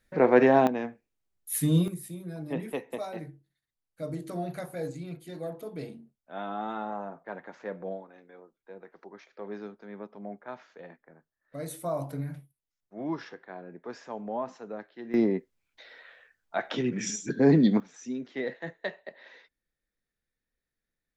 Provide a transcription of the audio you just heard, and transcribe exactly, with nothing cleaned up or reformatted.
Pra variar, né? Sim, sim, né? Nem me fale. Acabei de tomar um cafezinho aqui, agora tô bem. Ah, cara, café é bom, né, meu? Até daqui a pouco acho que talvez eu também vá tomar um café, cara. Faz falta, né? Puxa, cara, depois que você almoça, dá aquele, aquele desânimo, assim, que é.